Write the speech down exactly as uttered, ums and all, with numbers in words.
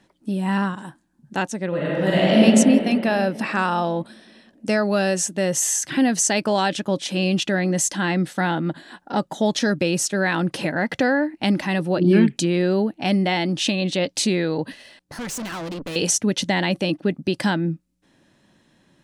Yeah, that's a good way to put it. It makes me think of how there was this kind of psychological change during this time from a culture based around character and kind of what mm-hmm. you do, and then change it to personality based, which then I think would become